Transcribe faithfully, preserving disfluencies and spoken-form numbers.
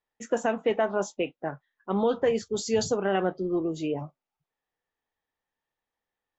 que s'han fet al respecte, amb molta discussió sobre la metodologia.